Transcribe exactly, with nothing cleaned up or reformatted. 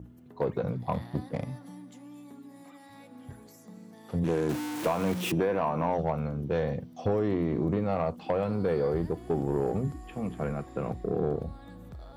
있거든 방콕에. 근데 나는 기대를 안 하고 갔는데 거의 우리나라 더현대 여의도급으로 엄청 잘 해놨더라고.